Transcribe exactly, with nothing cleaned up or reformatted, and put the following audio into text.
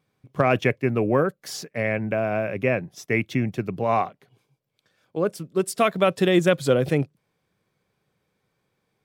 project in the works. And uh, again, stay tuned to the blog. Well, let's let's talk about today's episode. I think